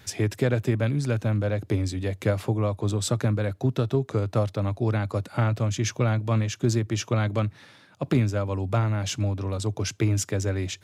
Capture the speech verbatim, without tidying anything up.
Az hét keretében üzletemberek, pénzügyekkel foglalkozó szakemberek, kutatók tartanak órákat általános iskolákban és középiskolákban a pénzzel való bánásmódról, az okos pénzkezelés